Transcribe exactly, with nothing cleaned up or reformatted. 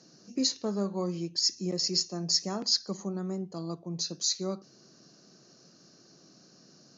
Principis pedagògics i assistencials que fonamenten la concepció acadèmica.